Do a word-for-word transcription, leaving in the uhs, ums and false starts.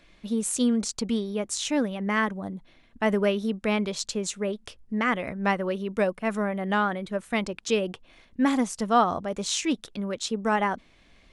He seemed to be yet surely a mad one, by the way he brandished his rake, madder by the way he broke ever and anon into a frantic jig, maddest of all by the shriek in which he brought out